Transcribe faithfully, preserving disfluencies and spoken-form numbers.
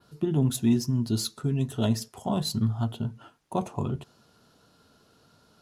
Das Bildungswesen des Königreichs Preußen hatte Gotthold